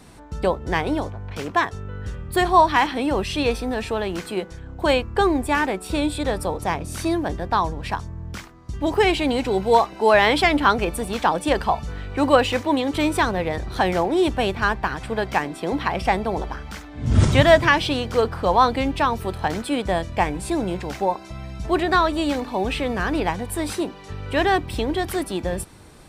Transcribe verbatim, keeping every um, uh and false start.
有男友的陪伴。最后还很有事业心的说了一句，会更加的谦虚的走在新闻的道路上。不愧是女主播，果然擅长给自己找借口。如果是不明真相的人，很容易被她打出的感情牌煽动了吧？觉得她是一个渴望跟丈夫团聚的感性女主播。不知道叶映彤是哪里来的自信，觉得凭着自己的